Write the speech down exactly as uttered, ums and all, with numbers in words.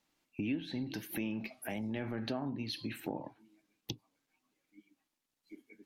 You seem to think I never done this before.